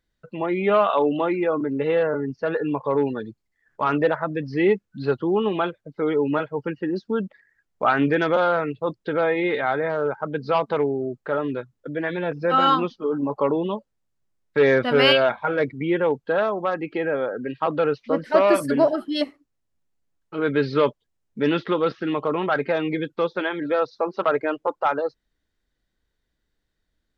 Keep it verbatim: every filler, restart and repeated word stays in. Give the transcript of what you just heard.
ميه او ميه من اللي هي من سلق المكرونه دي. وعندنا حبه زيت زيتون وملح وملح وفلفل اسود. وعندنا بقى نحط بقى ايه عليها حبه زعتر والكلام ده. بنعملها ازاي بقى؟ اه. بنسلق المكرونه في تمام. في حله كبيره وبتاع، وبعد كده بنحضر بتحط الصلصه بن... السجق فيها. بالظبط. بنسلق بس المكرونه، بعد كده نجيب الطاسه نعمل بيها الصلصه، بعد كده نحط عليها